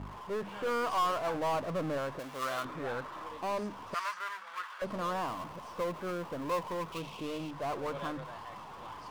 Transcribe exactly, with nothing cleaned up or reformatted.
There sure are a lot of Americans around here, and some of them were sticking around. Soldiers and locals were doing that wartime